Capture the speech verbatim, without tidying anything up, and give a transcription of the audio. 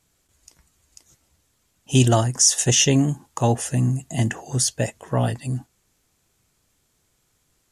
He likes fishing, golfing and horseback riding.